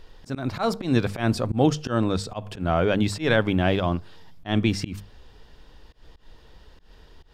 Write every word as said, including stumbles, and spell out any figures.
And it has been the defence of most journalists up to now, and you see it every night on N B C